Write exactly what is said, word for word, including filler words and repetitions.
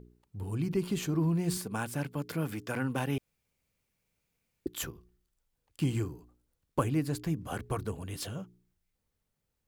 भोलिदेखि सुरु हुने समाचारपत्र वितरणबारे छु कि यो पहिले जस्तै भरपर्दो हुनेछ?